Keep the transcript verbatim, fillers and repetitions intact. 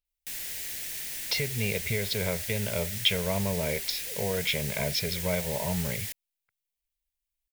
Tibni appears to have been of Jerahmeelite origin as his rival Omri.